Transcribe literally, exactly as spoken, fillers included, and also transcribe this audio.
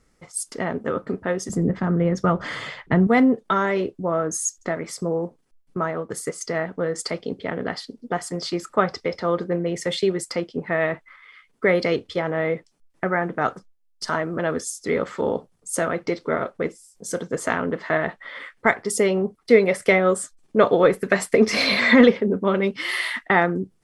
Um, there were composers in the family as well. And when I was very small, my older sister was taking piano les- lessons. She's quite a bit older than me, so she was taking her grade eight piano around about the time when I was three or four. So I did grow up with sort of the sound of her practicing, doing her scales. Not always the best thing to hear early in the morning. Um,